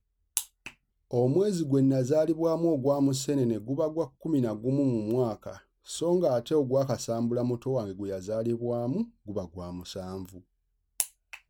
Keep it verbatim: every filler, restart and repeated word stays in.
Omwezi gwe nazaalibwamu ogwa Museenene guba gwa kkumi na gumu mu mwaka, so ng'ate ogwa Kasambula muto wange gwe yazaalibwamu guba gwa musanvu.